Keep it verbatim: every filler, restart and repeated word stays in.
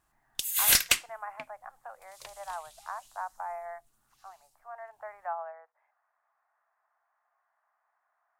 I was thinking in my head, like, I'm so irritated. I was at Sapphire. I only made two hundred thirty dollars.